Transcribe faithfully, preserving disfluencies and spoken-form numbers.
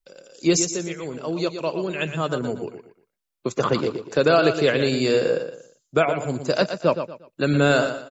يستمعون أو يقرؤون عن هذا الموضوع. تخيل كذلك يعني بعضهم تأثر لما